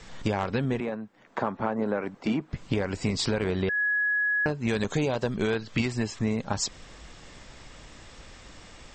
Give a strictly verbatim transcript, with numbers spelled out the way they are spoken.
yardım berýän kampanýalary diýip ýerli tinçler belli. Ýöneki ýadam öz biznesini açyp